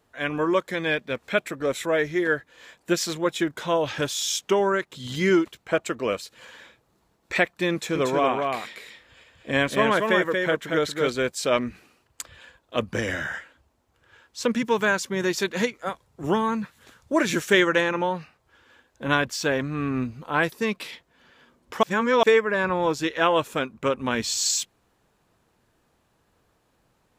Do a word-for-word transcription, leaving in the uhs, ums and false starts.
and we're looking at the petroglyphs right here. This is what you'd call historic Ute petroglyphs, pecked into, into the, rock. the rock. And it's and one of my one favorite, favorite petroglyphs because it's um, a bear. Some people have asked me, they said, hey, uh, Ron, what is your favorite animal? And I'd say, hmm, I think, probably my favorite animal is the elephant, but my